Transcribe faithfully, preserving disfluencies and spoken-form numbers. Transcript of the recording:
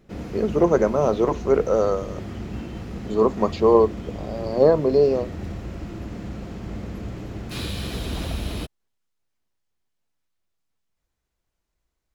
هي ظروف يا جماعة، ظروف فرقة، ظروف ماتشات، هيعمل ايه يعني؟